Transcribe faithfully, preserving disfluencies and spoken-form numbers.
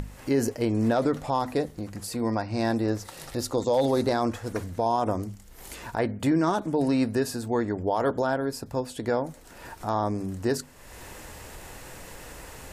is another pocket. You can see where my hand is. This goes all the way down to the bottom. I do not believe this is where your water bladder is supposed to go. Um, this